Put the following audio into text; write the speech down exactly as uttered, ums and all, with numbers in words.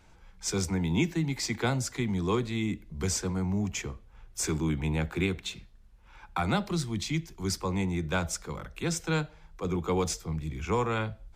со знаменитой мексиканской мелодией «Бесаме мучо» «Целуй меня крепче». Она прозвучит в исполнении датского оркестра под руководством дирижера